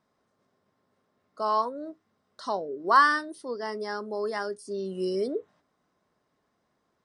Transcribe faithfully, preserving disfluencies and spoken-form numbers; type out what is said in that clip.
港島灣附近有無幼稚園